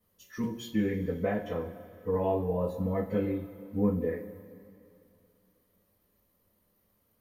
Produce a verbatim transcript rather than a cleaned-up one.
troops during the battle, Rawl was mortally wounded.